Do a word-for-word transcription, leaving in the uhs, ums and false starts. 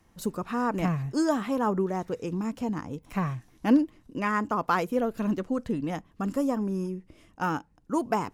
สุขภาพเนี่ยเอื้อให้เราดูแลตัวเองมากแค่ไหนงั้นงานต่อไปที่เรากำลังจะพูดถึงเนี่ยมันก็ยังมีรูปแบบ